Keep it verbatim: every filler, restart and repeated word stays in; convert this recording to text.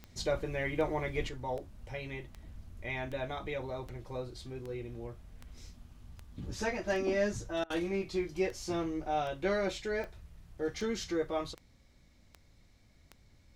stuff in there. You don't want to get your bolt painted and uh, not be able to open and close it smoothly anymore. The second thing is uh, you need to get some uh, Dura strip, or True Strip, I'm sorry.